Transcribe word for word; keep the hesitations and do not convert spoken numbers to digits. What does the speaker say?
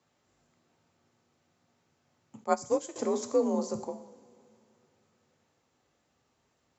послушать русскую музыку